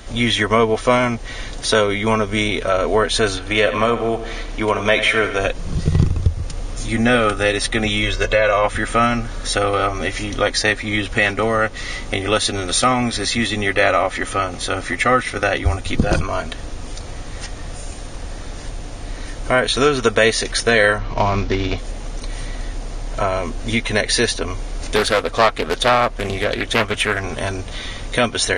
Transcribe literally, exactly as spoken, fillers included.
use your mobile phone. So you want to be uh, where it says Viet Mobile, you want to make sure that you know that it's going to use the data off your phone. So um, if you, like say if you use Pandora and you're listening to songs, it's using your data off your phone. So if you're charged for that, you want to keep that in mind. Alright, so those are the basics there on the um, Uconnect system. There's how the clock at the top, and you got your temperature and, and compass there.